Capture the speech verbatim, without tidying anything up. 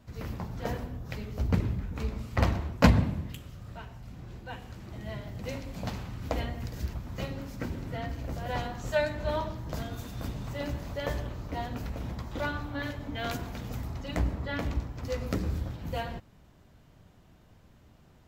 six, seven, six, six, seven, five, five, and then six, ten, six, ten, but a circle, one, two, ten, ten, from and up, two, ten, two, ten.